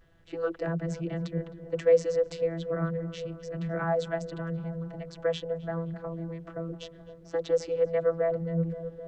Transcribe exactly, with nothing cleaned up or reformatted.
She looked up as he entered. The traces of tears were on her cheeks, and her eyes rested on him with an expression of melancholy reproach, such as he had never read in them before.